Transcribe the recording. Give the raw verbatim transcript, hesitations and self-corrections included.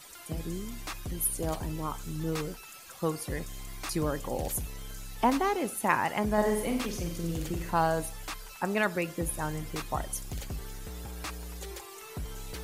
steady and still and not move closer to our goals. And that is sad. And that is interesting to me because I'm going to break this down into parts.